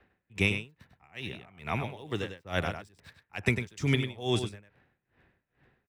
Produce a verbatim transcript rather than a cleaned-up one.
gain. I, I mean, I'm all over that side. I just, I think there's too many holes in that